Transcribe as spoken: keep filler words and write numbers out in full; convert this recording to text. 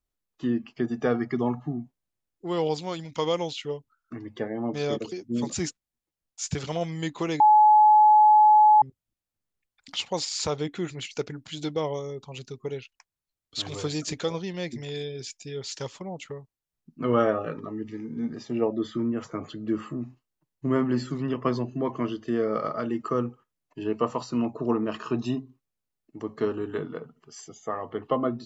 qui, que t'étais avec eux dans le coup. Ouais, heureusement, ils m'ont pas balance, tu vois. Mais carrément, parce Mais que là, après, enfin, tu sais, c'était vraiment mes collègues. Je pense que c'est avec eux que je me suis tapé le plus de barres euh, quand j'étais au collège. Parce qu'on ouais, faisait de ces conneries, mec, mais c'était euh, c'était affolant, tu vois. ouais, ouais, non, mais le- le- ce genre de souvenirs, c'était un truc de fou. Ou même les souvenirs, par exemple, moi, quand j'étais euh, à l'école, j'avais pas forcément cours le mercredi. Donc, euh, le- le- le- ça, ça rappelle pas mal de